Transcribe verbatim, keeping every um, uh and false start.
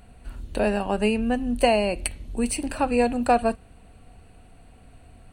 Doedd o ddim yn deg. Wyt ti'n cofio nhw'n gorfod